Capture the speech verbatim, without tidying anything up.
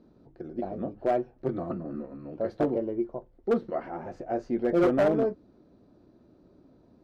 ¿Qué le dijo, Ay, no? ¿Cuál? Pues no, no, no, nunca estuvo. ¿Qué le dijo? Pues así reaccionó.